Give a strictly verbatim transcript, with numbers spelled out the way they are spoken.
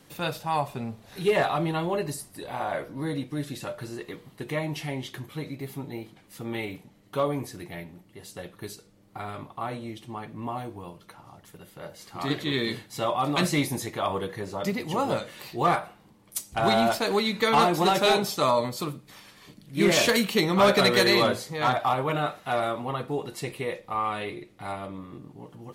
first half and yeah, I mean, I wanted to uh, really briefly start because the game changed completely differently for me going to the game yesterday because um, I used my My World card for the first time. Did you? So I'm not and a season ticket holder because I did it work? Well, uh, were you t- were you going up I, to the I turnstile and sort of you were yeah, shaking? Am I, I going to get really in? Yeah. I, I went out um, when I bought the ticket. I um, what, what